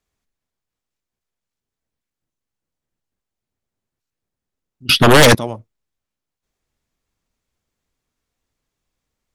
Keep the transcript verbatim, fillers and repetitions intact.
مش طبيعي طبعا.